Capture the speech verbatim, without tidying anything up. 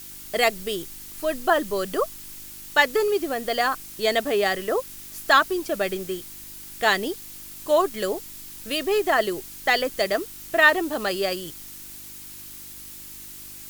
Rugby football board పద్దెనిమిది వందల ఎనభై ఆరులో స్థాపించబడింది, కానీ కోడ్లో విభేదాలు తలెత్తడం ప్రారంభమయ్యాయి.